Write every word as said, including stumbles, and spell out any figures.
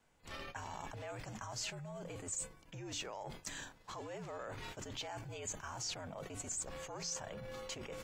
uh, American astronaut, it is usual. However, for the Japanese astronaut, it is the first time to get